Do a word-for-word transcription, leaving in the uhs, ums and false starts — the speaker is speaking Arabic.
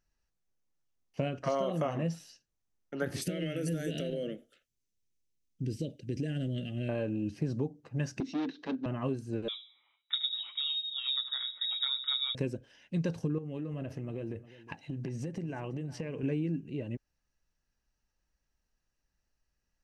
اه، فبتشتغل مع فاهم. ناس. انك تشتغل بتشتغل مع مع ناس ناس ده بقى. هيطورك. بالظبط، بتلاقي على على الفيسبوك ناس كتير كاتبه انا عاوز كذا. انت ادخل لهم وقول لهم انا في المجال ده، بالذات اللي عارضين سعر قليل يعني.